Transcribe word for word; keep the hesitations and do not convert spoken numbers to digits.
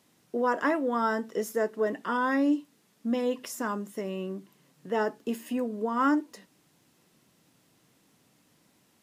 what I want is that when I make something, that if you want